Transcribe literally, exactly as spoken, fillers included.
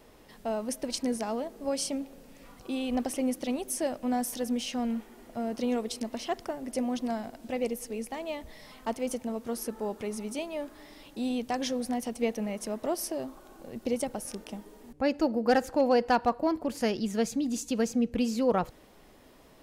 выставочные залы восемь. И на последней странице у нас размещен тренировочная площадка, где можно проверить свои знания, ответить на вопросы по произведению и также узнать ответы на эти вопросы, перейдя по ссылке. По итогу городского этапа конкурса из восьмидесяти восьми призеров